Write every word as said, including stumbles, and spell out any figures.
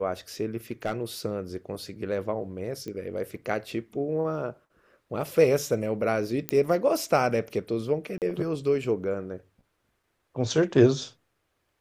Eu acho que se ele ficar no Santos e conseguir levar o Messi, velho, vai ficar tipo uma, uma festa, né? O Brasil inteiro vai gostar, né? Porque todos vão querer ver os dois jogando, né? Com certeza.